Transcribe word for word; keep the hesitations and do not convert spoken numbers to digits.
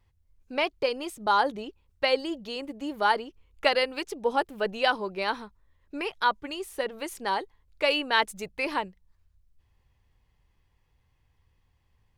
ਮੈਂ tennis ball ਦੀ ਪਹਿਲੀ ਗੇਂਦ ਦੀ ਵਾਰੀ ਕਰਨ ਵਿੱਚ ਬਹੁਤ ਵਧੀਆ ਹੋ ਗਿਆ ਹਾਂ। ਮੈਂ ਆਪਣੀ ਸਰਵਿਸ ਨਾਲ ਕਈ ਮੈਚ ਜਿੱਤੇ ਹਨ।